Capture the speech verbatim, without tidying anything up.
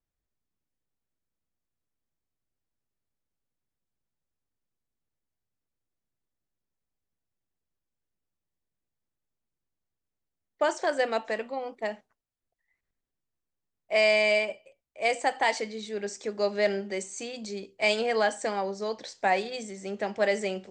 Posso fazer uma pergunta? É, essa taxa de juros que o governo decide é em relação aos outros países? Então, por exemplo,